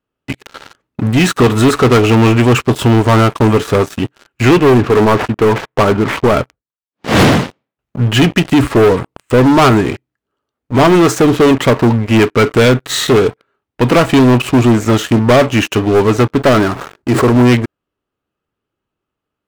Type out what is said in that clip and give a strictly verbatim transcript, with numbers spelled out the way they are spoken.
Discord zyska także możliwość podsumowania konwersacji. Źródło informacji to Spider's Web. G P T cztery for Money. Mamy następcę czatu G P T trzy. Potrafi on obsłużyć znacznie bardziej szczegółowe zapytania. Informuje